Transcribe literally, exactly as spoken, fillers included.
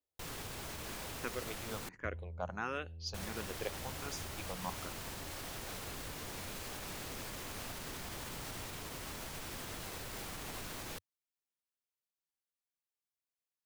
Está permitido pescar con carnada, señuelos de tres puntas y con mosca.